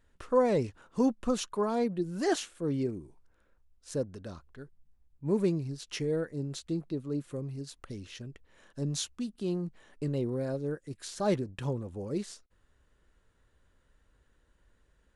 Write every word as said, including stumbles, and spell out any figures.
"Pray, who prescribed this for you?" said the doctor, moving his chair instinctively from his patient and speaking in a rather excited tone of voice.